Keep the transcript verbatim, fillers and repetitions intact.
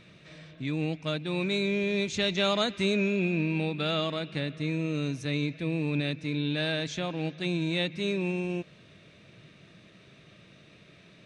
يوقد من شجرة مباركة زيتونة لا شرقية